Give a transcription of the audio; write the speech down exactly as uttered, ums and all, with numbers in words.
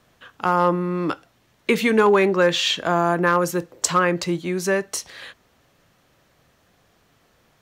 Um, if you know English, uh, now is the time to use it.